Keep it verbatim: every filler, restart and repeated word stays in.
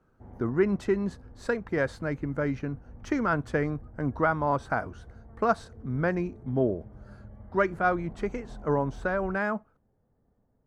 The Rintins, Saint Pierre Snake Invasion, Two Man Ting and Grandma's House, plus many more. Great value tickets are on sale now.